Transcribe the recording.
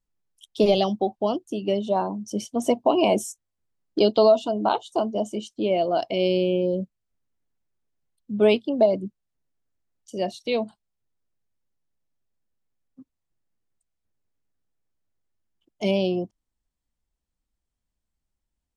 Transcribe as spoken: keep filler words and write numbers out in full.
que ela é um pouco antiga já. Não sei se você conhece. E eu tô gostando bastante de assistir ela. É Breaking Bad. Você já assistiu? É,